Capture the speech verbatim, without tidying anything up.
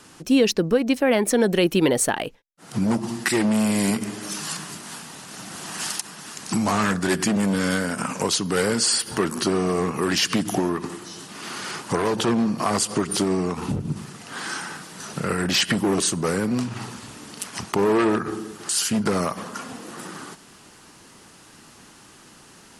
Ti është të bëjë diferencën në drejtimin e saj. Nuk kemi marrë drejtimin e O S B S për të rishpikur rrotën, as për të rishpikur O S B N, por sfida